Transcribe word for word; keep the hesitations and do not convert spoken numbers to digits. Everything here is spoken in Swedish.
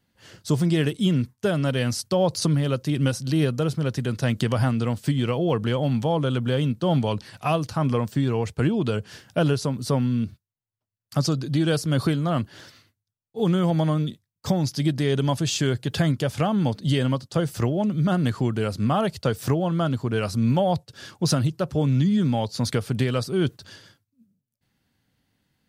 Så fungerar det inte när det är en stat som hela tiden, med ledare som hela tiden tänker vad händer om fyra år? Blir jag omvald eller blir jag inte omvald? Allt handlar om fyra årsperioder. Eller som, som alltså det är ju det som är skillnaden. Och nu har man någon konstig idé där man försöker tänka framåt genom att ta ifrån människor deras mark, ta ifrån människor deras mat och sen hitta på ny mat som ska fördelas ut.